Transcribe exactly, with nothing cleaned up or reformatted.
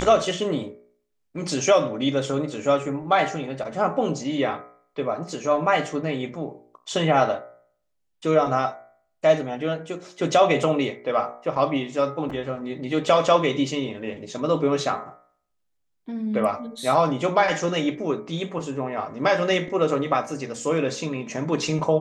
知道其实你你只需要努力的时候，你只需要去迈出你的脚，就像蹦极一样，对吧？你只需要迈出那一步，剩下的就让它该怎么样就就就交给重力，对吧？就好比要蹦极的时候，你你就交交给地心引力，你什么都不用想了，嗯，对吧？然后你就迈出那一步，第一步是重要。你迈出那一步的时候，你把自己的所有的心灵全部清空。